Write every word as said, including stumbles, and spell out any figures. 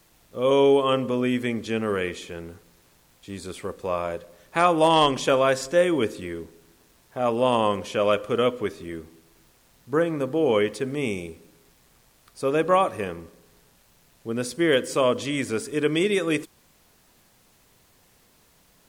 "O unbelieving generation," Jesus replied, "how long shall I stay with you? How long shall I put up with you? Bring the boy to me." So they brought him. When the spirit saw Jesus, it immediately